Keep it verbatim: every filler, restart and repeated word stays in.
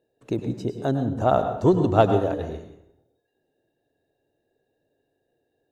کے پیچھے اندھا دھند بھاگے جا رہے ہیں۔